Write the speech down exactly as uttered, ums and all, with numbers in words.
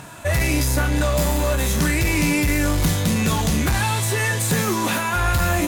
I know what is real. No mountain too high,